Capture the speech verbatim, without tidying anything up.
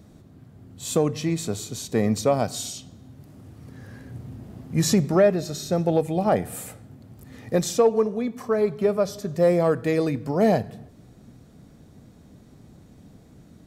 so Jesus sustains us. You see, bread is a symbol of life. And so when we pray, give us today our daily bread,